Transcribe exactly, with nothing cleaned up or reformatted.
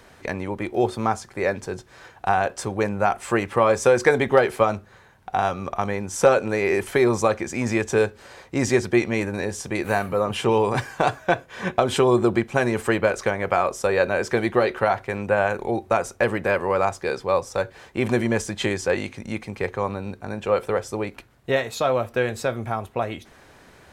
and you will be automatically entered uh, to win that free prize. So it's going to be great fun. Um, I mean, certainly it feels like it's easier to easier to beat me than it is to beat them, but I'm sure I'm sure there'll be plenty of free bets going about. So yeah, no, it's going to be great crack, and uh, all, that's every day at Royal Ascot as well. So even if you miss the Tuesday, you can you can kick on and, and enjoy it for the rest of the week. Yeah, it's so worth doing. Seven pounds play each.